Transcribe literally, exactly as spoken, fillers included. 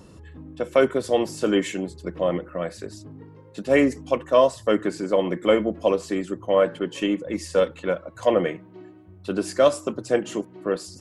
to focus on solutions to the climate crisis. Today's podcast focuses on the global policies required to achieve a circular economy. To discuss the potential for a